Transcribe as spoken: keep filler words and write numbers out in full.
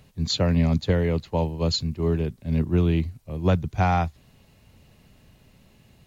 in Sarnia, Ontario. Twelve of us endured it, and it really uh, led the path